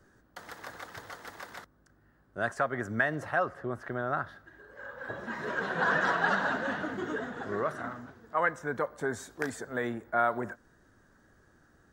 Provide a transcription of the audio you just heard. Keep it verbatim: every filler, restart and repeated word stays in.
The next topic is men's health. Who wants to come in on that? um, I went to the doctors recently uh, with